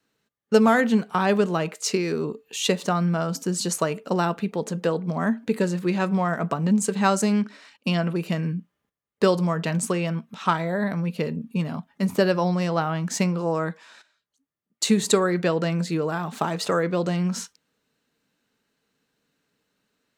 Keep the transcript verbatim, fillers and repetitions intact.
The margin I would like to shift on most is just like allow people to build more, because if we have more abundance of housing and we can build more densely and higher, and we could, you know, instead of only allowing single or two story buildings, you allow five story buildings.